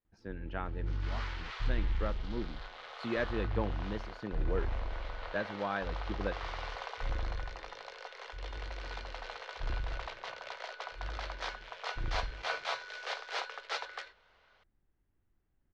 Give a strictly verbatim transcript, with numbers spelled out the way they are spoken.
and John David Washington saying throughout the movie, so you actually like don't miss a single word. That's why like people that